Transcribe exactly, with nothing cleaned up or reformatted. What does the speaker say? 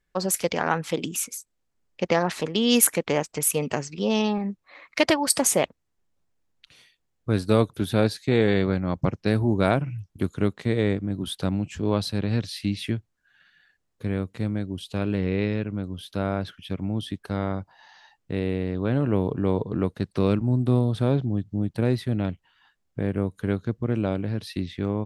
cosas que te hagan felices, que te haga feliz, que te, te sientas bien. ¿Qué te gusta hacer? Pues Doc, tú sabes que, bueno, aparte de jugar, yo creo que me gusta mucho hacer ejercicio. Creo que me gusta leer, me gusta escuchar música. Eh, bueno, lo, lo, lo que todo el mundo, ¿sabes? Muy, muy tradicional. Pero creo que por el lado del ejercicio